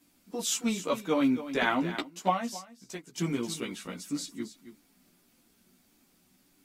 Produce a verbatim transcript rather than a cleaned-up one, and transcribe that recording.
little sweep of going down twice. Take the two middle strings, for instance. You